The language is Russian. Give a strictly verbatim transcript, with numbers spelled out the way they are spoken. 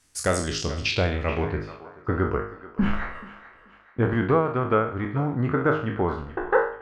Сказывали, что мечтали работать в ка гэ бэ. Я говорю, да, да, да. Говорит, ну никогда ж не поздно.